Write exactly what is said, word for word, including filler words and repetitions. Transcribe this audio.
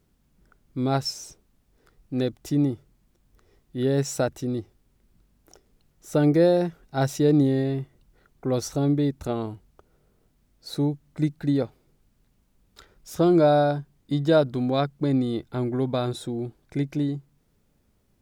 Mas, neptini, yɛsatini, sangɛ a sianiɛ klɔsrambe tran su klikliɔ. Sranga ija dum wa kpɛni aŋgloba su klikli.